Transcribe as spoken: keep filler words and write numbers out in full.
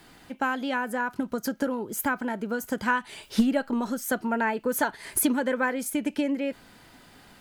नेपालले आज आफ्नो पचहत्तरौं स्थापना दिवस तथा हीरक महोत्सव मनाएको छ। सिंहदरबार स्थित केन्द्रीय